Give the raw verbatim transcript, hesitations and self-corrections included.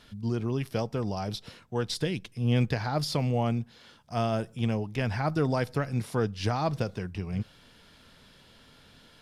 literally felt their lives were at stake. And to have someone, uh, you know, again, have their life threatened for a job that they're doing,